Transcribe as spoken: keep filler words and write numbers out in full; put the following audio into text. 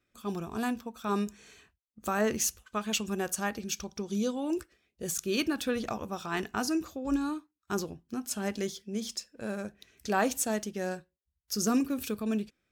Programm oder Online-Programm, weil ich sprach ja schon von der zeitlichen Strukturierung. Das geht natürlich auch über rein asynchrone, also ne, zeitlich nicht äh, gleichzeitige Zusammenkünfte, Kommunikation